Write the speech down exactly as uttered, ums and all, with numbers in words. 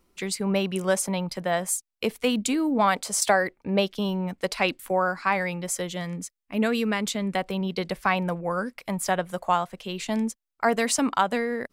who may be listening to this, if they do want to start making the type four hiring decisions, I know you mentioned that they need to define the work instead of the qualifications. Are there some other